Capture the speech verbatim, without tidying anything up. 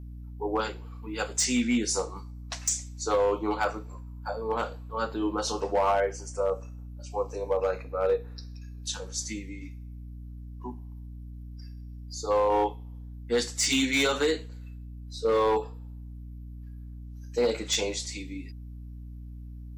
well, when you have a T V or something, so you don't have to you don't have, you don't have to mess with the wires and stuff. That's one thing I like about it. Chinese T V. So here's the T V of it. So I think I could change T V.